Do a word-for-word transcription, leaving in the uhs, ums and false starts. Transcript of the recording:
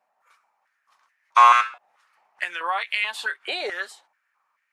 And the right answer is